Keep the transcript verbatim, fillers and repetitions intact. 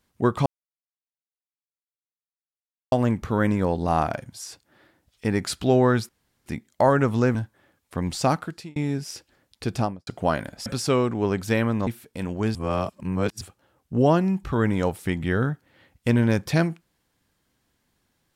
we're calling Perennial Lives. It explores the art of living from Socrates to Thomas Aquinas. This episode will examine the life and wisdom of one perennial figure in an attempt